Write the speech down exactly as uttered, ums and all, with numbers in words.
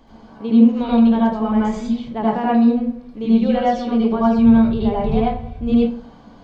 Les mouvements migratoires massifs, la famine, les violations des droits humains et la guerre